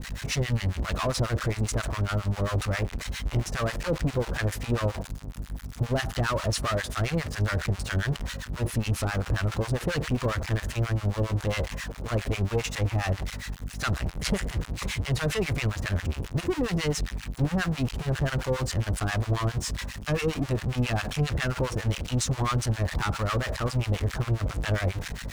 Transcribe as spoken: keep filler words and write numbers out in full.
fiction and like all this other crazy stuff going on in the world, right? And so I feel people kind of feel left out as far as finances are concerned with the Five of Pentacles. I feel like people are kind of feeling a little bit like they wish they had something. And so I feel like you're feeling this energy. The good news is you have the King of Pentacles and the Five of Wands, uh, the, the uh, King of Pentacles and the Ace of Wands in the top row. That tells me that you're coming up with better,